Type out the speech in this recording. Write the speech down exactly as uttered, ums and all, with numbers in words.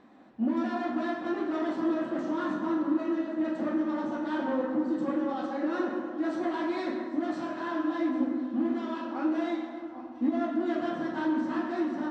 मोहरा में गए पनि जबसम्म यसको श्वास बन्द हुँदैन यो देश छोड्ने वाला सरकार भयो खुसी छोड्ने वाला छैन। त्यसको लागि कुनै सरकारलाई मुर्दाबाद भन्दै यो दुई हजार सैंतालीस सालकै